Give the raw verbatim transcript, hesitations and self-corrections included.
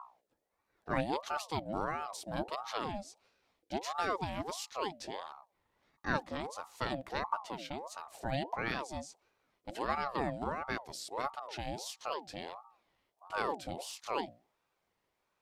Are you interested more in smoking cheese? Did you know they have a street here? All kinds of fun competitions and free prizes. If you want to learn more about the Smoking Cheese Street here, go to Street.